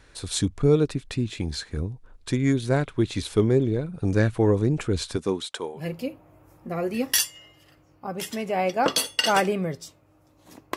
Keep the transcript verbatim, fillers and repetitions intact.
It's a superlative teaching skill to use that which is familiar and therefore of interest to those taught. भर के डाल दिया। अब इसमें जाएगा काली मिर्च।